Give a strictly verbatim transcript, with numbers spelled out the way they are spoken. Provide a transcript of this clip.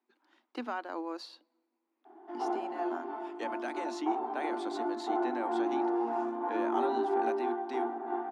Det var der jo også i stenalderen. Ja, men der kan jeg sige, der kan jeg jo så simpelthen sige, den er jo så helt øh, anderledes, eller det, det er jo